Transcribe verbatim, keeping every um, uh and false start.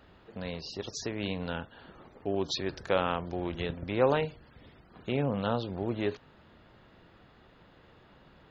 Сердцевина у цветка будет белой, и у нас будет